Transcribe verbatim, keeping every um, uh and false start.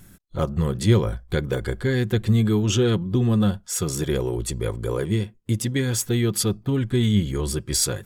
Одно дело, когда какая-то книга уже обдумана, созрела у тебя в голове, и тебе остается только ее записать.